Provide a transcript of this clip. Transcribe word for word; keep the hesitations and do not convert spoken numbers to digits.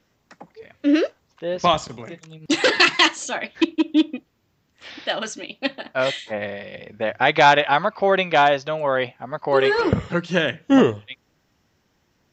Okay. Mm-hmm. This Possibly. Sorry. That was me. Okay. There. I got it. I'm recording, guys. Don't worry. I'm recording. Okay.